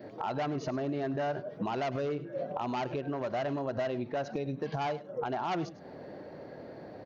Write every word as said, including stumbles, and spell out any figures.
આગામી સમયની અંદર માલાભાઈ આ માર્કેટનો વધારેમાં વધારે વિકાસ કઈ રીતે થાય અને આ